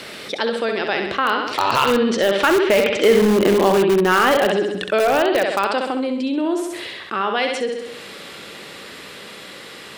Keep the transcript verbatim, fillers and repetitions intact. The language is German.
alle Folgen aber ein Paar. Aha. Und äh, Fun Fact, im, im Original, also Earl, der Vater von den Dinos, arbeitet